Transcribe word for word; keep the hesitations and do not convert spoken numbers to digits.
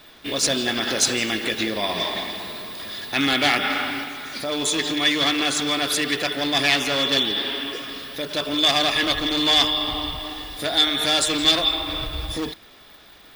وسلم تسليما كثيرا. أما بعد، فأوصيكم أيها الناس ونفسي بتقوى الله عز وجل، فاتقوا الله رحمكم الله، فأنفاس المرء خطوة